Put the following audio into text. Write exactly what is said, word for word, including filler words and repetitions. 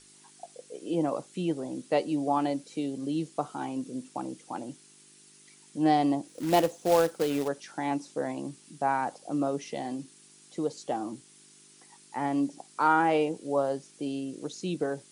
you know, a feeling that you wanted to leave behind in twenty twenty. And then metaphorically, you were transferring that emotion to a stone. And I was the receiver